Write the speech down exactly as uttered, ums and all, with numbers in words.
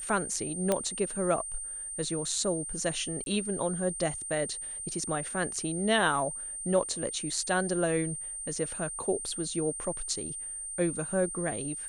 fancy not to give her up as your sole possession, even on her deathbed. It is my fancy now not to let you stand alone, as if her corpse was your property, over her grave.